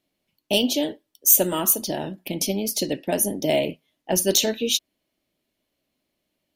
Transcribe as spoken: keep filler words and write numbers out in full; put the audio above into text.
Ancient Samosata continues to the present day as the Turkish